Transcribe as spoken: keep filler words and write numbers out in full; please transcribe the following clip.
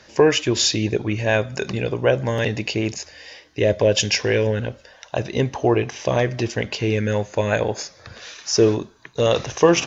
First, you'll see that we have the, you know, the red line indicates the Appalachian Trail, and I've, I've imported five different K M L files. So uh, the first